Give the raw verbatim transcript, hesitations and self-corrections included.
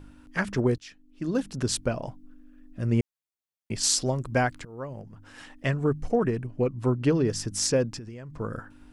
after which he lifted the spell, and the enemy slunk back to Rome and reported what Virgilius had said to the emperor.